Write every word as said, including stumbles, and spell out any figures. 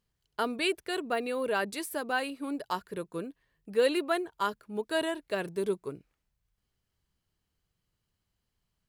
امبیدکر بنٛیٚوو راجیہ سبھایہ ہُنٛد اکھ رُکُن، غٲلباً اکھ مُقرر کردٕ رُکُن۔